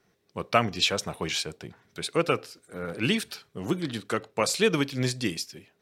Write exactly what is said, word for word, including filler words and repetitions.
Вот там, где сейчас находишься ты. То есть этот э, лифт выглядит как последовательность действий.